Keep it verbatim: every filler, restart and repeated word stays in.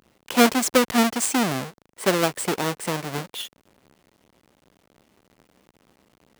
"Can't he spare time to see me?" said Alexei Alexandrovitch.